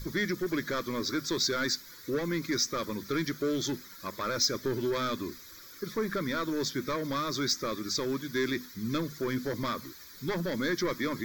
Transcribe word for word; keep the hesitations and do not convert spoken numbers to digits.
No vídeo publicado nas redes sociais, o homem que estava no trem de pouso aparece atordoado. Ele foi encaminhado ao hospital, mas o estado de saúde dele não foi informado. Normalmente o avião